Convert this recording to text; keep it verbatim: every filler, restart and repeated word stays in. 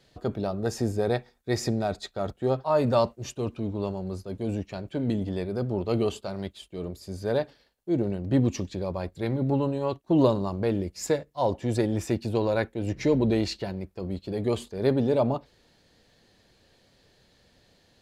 Arka planda sizlere resimler çıkartıyor. Ayda altmış dört uygulamamızda gözüken tüm bilgileri de burada göstermek istiyorum sizlere. Ürünün bir buçuk gigabayt RAM'i bulunuyor. Kullanılan bellek ise altı yüz elli sekiz olarak gözüküyor. Bu değişkenlik tabii ki de gösterebilir ama